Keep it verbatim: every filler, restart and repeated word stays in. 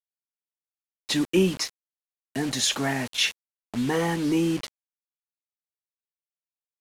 To eat and to scratch, a man need